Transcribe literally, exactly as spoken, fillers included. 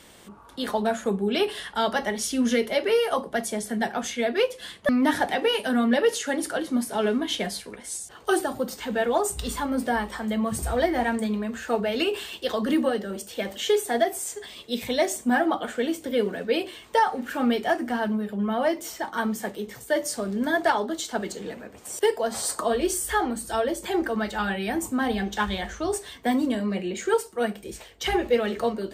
იყო გაშვებული პატარა სიუჟეტები ოკუპაციასთან დაკავშირებით და ნახატები, რომლებიც ჩვენი სკოლის მოსწავლეებმა შეასრულეს. ოცდახუთი თებერვალს კი სამოცდაათამდე მოსწავლე და რამდენიმე მშობელი იყო გრიბოედოვის თეატრში, სადაც იხილეს მარო მაყაშვილის დღიურები და უფრო მეტად განვიღრმავეთ ამ საკითხზე ცოდნა და ალბათ შთაბეჭდილებებიც. ბეკვას სკოლის სამოსწავლეს თემიკო მაჭავარიანს, მარიამ ჭაღიაშვილს და ნინო ემერლიშვილს პროექტის ჩემი პირველი კომპიუტერი